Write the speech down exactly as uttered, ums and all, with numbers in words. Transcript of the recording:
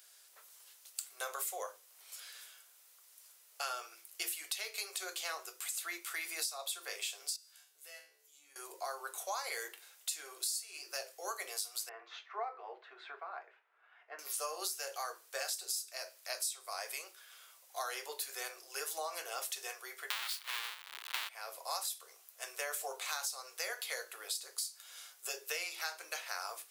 Number four, um, if you take into account the three previous observations, then you are required to see that organisms then struggle to survive. And those that are best at, at surviving are able to then live long enough to then reproduce and have offspring, and therefore pass on their characteristics that they happen to have